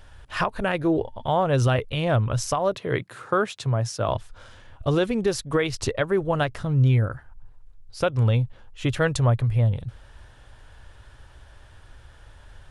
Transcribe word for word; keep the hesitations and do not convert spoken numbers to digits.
How can I go on as I am, a solitary curse to myself, a living disgrace to everyone I come near? Suddenly, she turned to my companion.